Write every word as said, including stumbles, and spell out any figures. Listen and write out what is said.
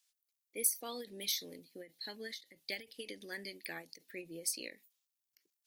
This followed Michelin, who had published a dedicated London guide the previous year.